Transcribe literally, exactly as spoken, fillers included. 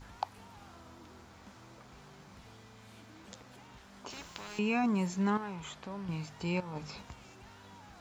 типа я не знаю что мне сделать